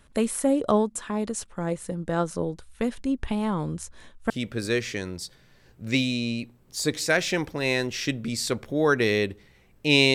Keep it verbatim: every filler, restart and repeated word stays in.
They say old Titus Price embezzled fifty pounds from key positions. The succession plan should be supported in